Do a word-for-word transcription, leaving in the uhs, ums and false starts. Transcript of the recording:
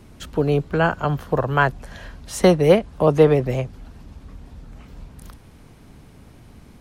disponible en format C D o D V D.